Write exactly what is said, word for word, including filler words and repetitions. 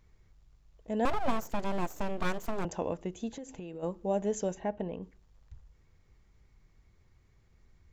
Another mom studied her son dancing on top of the teacher's table while this was happening.